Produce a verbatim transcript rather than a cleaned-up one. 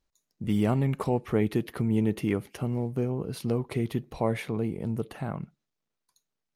The unincorporated community of Tunnelville is located partially in the town.